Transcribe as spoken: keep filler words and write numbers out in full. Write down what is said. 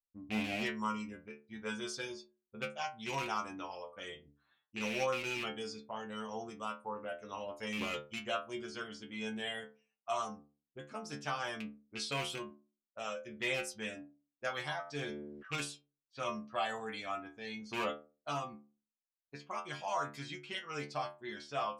get money to do businesses. But the fact you're not in the Hall of Fame, you know, Warren Moon, my business partner, only black quarterback in the Hall of Fame, but he definitely deserves to be in there. Um, there comes a time with social uh, advancement that we have to push some priority onto things. Right. Um, it's probably hard because you can't really talk for yourself.